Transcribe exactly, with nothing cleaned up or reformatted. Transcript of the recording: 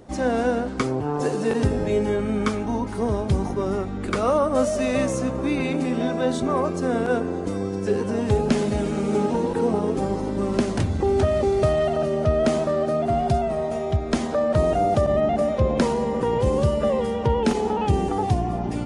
تدربين بوكاخ كلاسي سبيل بجناته تدربين بوكاخ